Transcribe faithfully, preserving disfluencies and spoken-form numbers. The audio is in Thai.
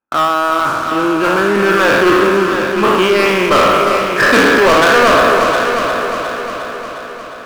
อ่าจะไม่นึกเลยเมื่อกี้เองแบบตัวนั้นก็